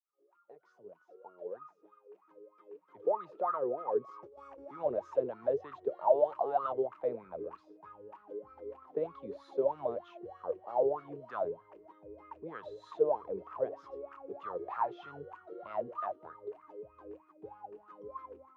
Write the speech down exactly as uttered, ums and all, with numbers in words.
Excellent sports. Before we start our awards, we want to send a message to all I-Level family members. Thank you so much for all you've done. We are so impressed with your passion and effort.